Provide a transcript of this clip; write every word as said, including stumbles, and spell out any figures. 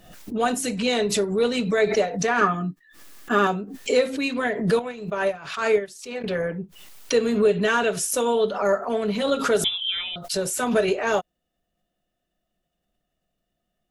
once again, to really break that down, um, if we weren't going by a higher standard, then we would not have sold our own helichrysal to somebody else.